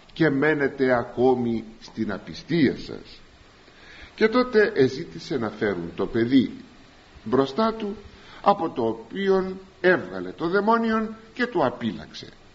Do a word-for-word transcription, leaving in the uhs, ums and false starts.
και μένετε ακόμη στην απιστία σας. Και τότε εζήτησε να φέρουν το παιδί μπροστά του, από το οποίο έβγαλε το δαιμόνιον και το απείλαξε.